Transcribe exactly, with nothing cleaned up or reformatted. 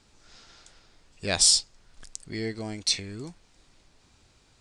Yes, we are going to